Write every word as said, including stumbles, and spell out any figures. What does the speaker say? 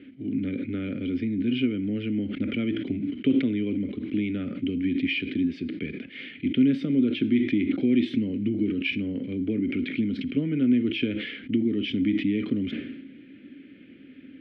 na, na razini države možemo napraviti totalni odmak od plina do dvije tisuće trideset pete. I to ne samo da će biti korisno dugoročno u borbi protiv klimatskih promjena, nego će dugoročno biti i ekonomski